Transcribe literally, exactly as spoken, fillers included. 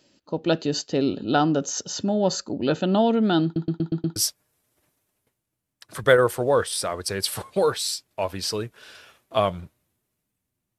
kopplat just till landets små skolor. För normen... For better or for worse, I would say it's for worse, obviously. Um,